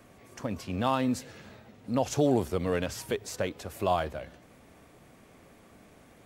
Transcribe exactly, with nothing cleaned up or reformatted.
twenty-nines. Not all of them are in a fit state to fly, though.